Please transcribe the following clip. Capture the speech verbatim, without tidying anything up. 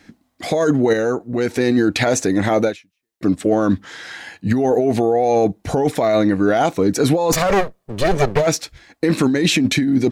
hardware within your testing and how that should inform your overall profiling of your athletes, as well as how to give the best information to the